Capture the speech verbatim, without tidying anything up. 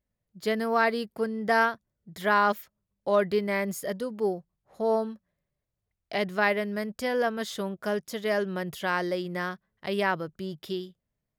ꯖꯅꯋꯥꯔꯤ ꯀꯨꯟꯗ draft ordinance ꯑꯗꯨꯕꯨ home, environmental ꯑꯃꯁꯨꯡ ꯀꯜꯆꯔꯦꯜ ꯃꯟꯇ꯭ꯔꯥꯂꯌꯅ ꯑꯌꯥꯕ ꯄꯤꯈꯤ꯫